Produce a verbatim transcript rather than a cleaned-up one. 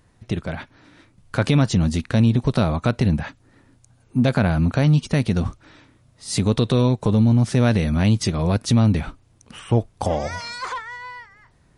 ってるから、掛け町の実家にいることは分かってるんだ。だから迎えに行きたいけど、仕事と子供の世話で毎日が終わっちまうんだよ。そっか。